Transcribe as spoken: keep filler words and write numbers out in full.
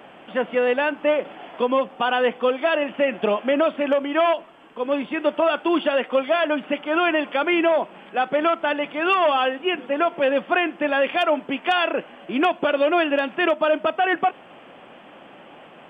Hacia adelante como para descolgar el centro. Menose lo miró como diciendo toda tuya, descolgalo, y se quedó en el camino. La pelota le quedó al Diente López de frente, la dejaron picar y no perdonó el delantero para empatar el partido.